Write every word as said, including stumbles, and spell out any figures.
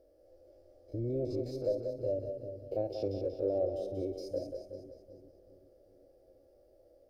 The music's right there, catching the clouds needs them.